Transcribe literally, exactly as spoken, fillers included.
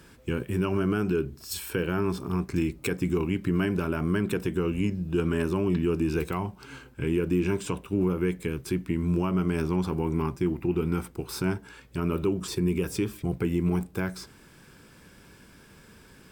Il y a énormément de différences entre les catégories, puis même dans la même catégorie de maison, il y a des écarts. Euh, il y a des gens qui se retrouvent avec, euh, tu sais, puis moi, ma maison, ça va augmenter autour de neuf pour cent. Il y en a d'autres, c'est négatif, ils vont payer moins de taxes.